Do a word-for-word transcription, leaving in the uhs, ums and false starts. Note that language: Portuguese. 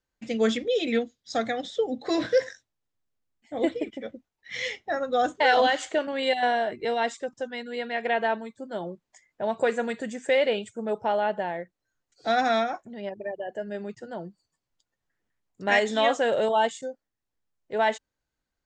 tem gosto de milho, só que é um suco. É horrível. Eu não gosto, não. É, eu acho que eu não ia... Eu acho que eu também não ia me agradar muito, não. É uma coisa muito diferente pro meu paladar. Uhum. Não ia agradar também muito, não. Mas, aqui nossa, eu... eu acho... Eu acho